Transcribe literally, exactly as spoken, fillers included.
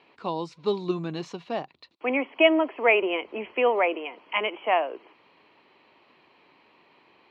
calls the luminous effect. When your skin looks radiant, you feel radiant, and it shows.